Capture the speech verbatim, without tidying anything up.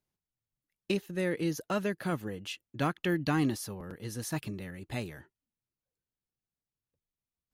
If there is other coverage, Doctor Dinosaur is a secondary payer.